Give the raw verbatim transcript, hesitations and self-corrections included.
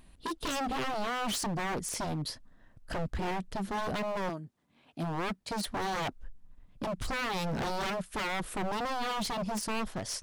He came here years ago, it seems, comparatively unknown, and worked his way up, employing a young fellow for many years in his office.